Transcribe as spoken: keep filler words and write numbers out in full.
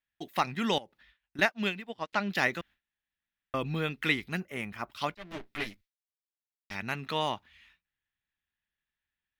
ฝั่งยุโรปและเมืองที่พวกเขาตั้งใจก็เออเมืองกรีกนั่นเองครับเขาจะบุกกรีกแต่นั่นก็